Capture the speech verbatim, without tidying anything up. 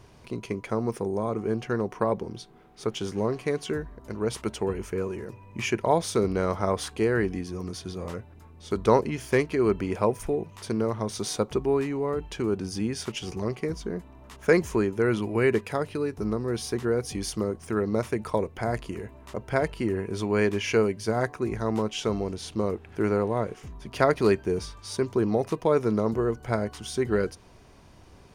can come with a lot of internal problems, such as lung cancer and respiratory failure. You should also know how scary these illnesses are. So don't you think it would be helpful to know how susceptible you are to a disease such as lung cancer? Thankfully, there is a way to calculate the number of cigarettes you smoke through a method called a pack year. A pack year is a way to show exactly how much someone has smoked through their life. To calculate this, simply multiply the number of packs of cigarettes